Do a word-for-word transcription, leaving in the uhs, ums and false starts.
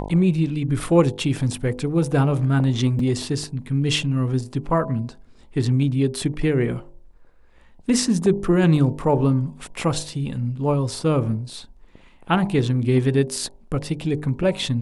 Immediately before the chief inspector was that of managing the assistant commissioner of his department, his immediate superior. This is the perennial problem of trusty and loyal servants. Anarchism gave it its particular complexion